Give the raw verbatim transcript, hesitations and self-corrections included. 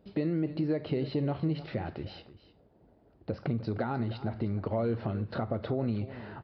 Ich bin mit dieser Kirche noch nicht fertig. Das klingt so gar nicht nach dem Groll von Trapattoni